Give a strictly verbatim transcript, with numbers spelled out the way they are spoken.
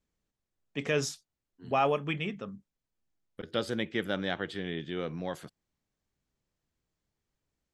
because why would we need them? But doesn't it give them the opportunity to do a more